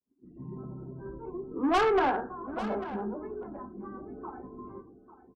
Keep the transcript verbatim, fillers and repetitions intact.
Mama! Mama!